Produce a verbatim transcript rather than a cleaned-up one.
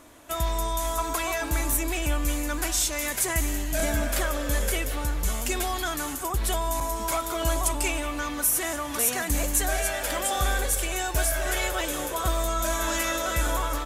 Mambo yamezimia mimi na maisha ya tani. Demu kama na diva, kimono na mvuto. Wako na chukio na masero maskani. Come on, let's get